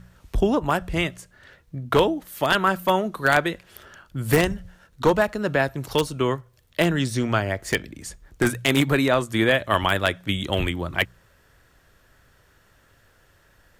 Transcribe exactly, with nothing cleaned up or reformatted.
pull up my pants. Go find my phone, grab it, then go back in the bathroom, close the door, and resume my activities. Does anybody else do that, or am I like the only one? I